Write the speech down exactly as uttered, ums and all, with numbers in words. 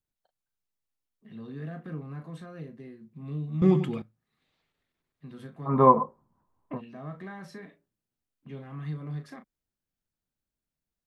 El odio era, pero una cosa de, de mu- mutua. Entonces, cuando él daba clase, yo nada más iba a los exámenes.